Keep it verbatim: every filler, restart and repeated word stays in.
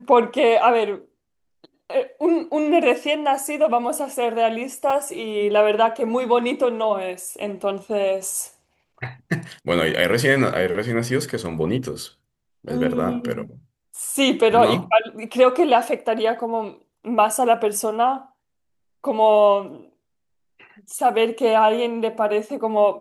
Porque, a ver, eh, un, un recién nacido, vamos a ser realistas, y la verdad que muy bonito no es. Entonces, Bueno, hay, hay recién, hay recién nacidos que son bonitos, es verdad, pero mm, sí, pero no. igual creo que le afectaría como más a la persona, como saber que a alguien le parece como